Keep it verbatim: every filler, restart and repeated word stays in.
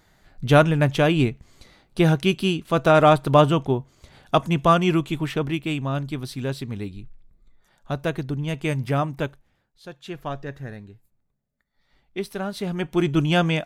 جان لینا چاہیے کہ حقیقی فتح راست بازوں کو اپنی پانی روکی خوشخبری کے ایمان کے وسیلہ سے ملے گی، حتیٰ کہ دنیا کے انجام تک سچے فاتح ٹھہریں گے۔ اس طرح سے ہمیں پوری دنیا میں